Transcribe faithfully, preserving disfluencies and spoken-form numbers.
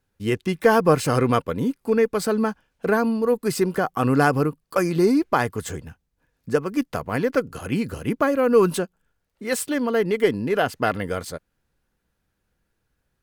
यतिका वर्षहरूमा पनि कुनै पसलमा राम्रो किसिमका अनुलाभहरू कहिल्यै पाएको छुइनँ, जबकि तपाईँले त घरिघरि पाइरहनुहुन्छ। यसले मलाई निकै निराश पार्ने गर्छ।